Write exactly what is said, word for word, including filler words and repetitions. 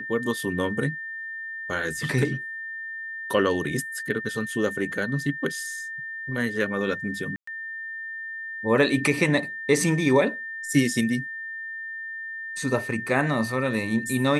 recuerdo su nombre para Ok. decírtelo. Colorist, creo que son sudafricanos y pues me ha llamado la atención. Órale, ¿y qué género? ¿Es indie igual? Sí, Cindy. Sudafricanos, órale. ¿Y, y no